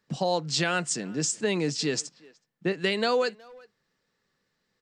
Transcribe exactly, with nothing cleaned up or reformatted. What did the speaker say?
Paul Johnson. This thing is just, they, they know what